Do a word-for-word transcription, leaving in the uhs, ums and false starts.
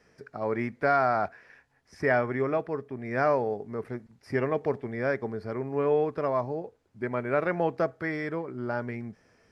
Ahorita se abrió la oportunidad o me ofrecieron la oportunidad de comenzar un nuevo trabajo de manera remota, pero lamentablemente